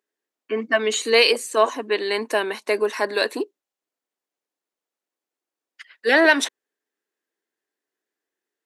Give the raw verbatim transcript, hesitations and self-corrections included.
انت مش لاقي الصاحب اللي انت محتاجه لحد دلوقتي؟ لا لا لا، مش